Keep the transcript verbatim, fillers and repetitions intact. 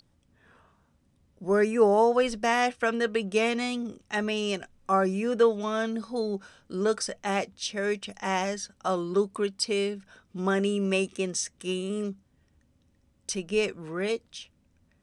Were you always bad from the beginning? I mean, are you the one who looks at church as a lucrative money-making scheme to get rich?